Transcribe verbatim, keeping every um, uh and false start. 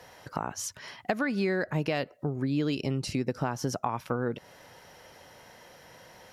class. Every year I get really into the classes offered